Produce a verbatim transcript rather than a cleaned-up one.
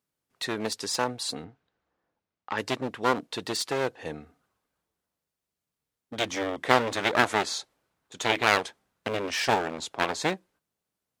To Mister Sampson, I didn't want to disturb him. Did you come to the office to take out an insurance policy?